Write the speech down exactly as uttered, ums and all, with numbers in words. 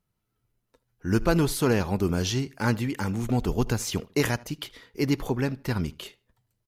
Le panneau solaire endommagé induit un mouvement de rotation erratique et des problèmes thermiques.